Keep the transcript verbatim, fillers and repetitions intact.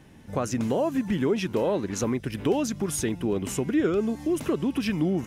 Quase nove bilhões de dólares, aumento de doze por cento ano sobre ano, os produtos de nuvem.